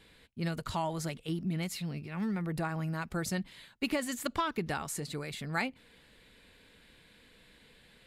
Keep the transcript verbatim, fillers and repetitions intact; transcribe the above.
you know, the call was like eight minutes. You're like, I don't remember dialing that person, because it's the pocket dial situation, right?